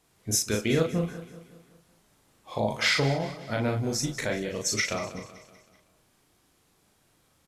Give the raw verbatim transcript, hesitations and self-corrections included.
inspirierten Hawkshaw, eine Musikkarriere zu starten.